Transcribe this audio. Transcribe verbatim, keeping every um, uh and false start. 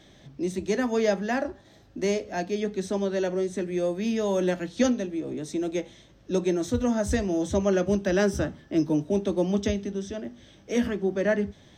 Ni siquiera voy a hablar de aquellos que somos de la provincia del Biobío o la región del Biobío, sino que lo que nosotros hacemos, o somos la punta de lanza en conjunto con muchas instituciones, es recuperar